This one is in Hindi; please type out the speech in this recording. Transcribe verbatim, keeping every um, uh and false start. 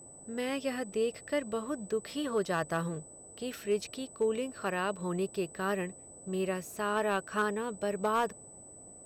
मैं यह देख कर बहुत दुखी हो जाता हूँ कि फ्रिज की कूलिंग खराब होने के कारण मेरा सारा खाना बर्बाद